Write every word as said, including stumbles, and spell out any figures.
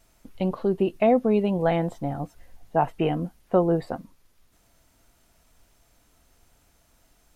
include the air-breathing land snails Zaspium tholussum.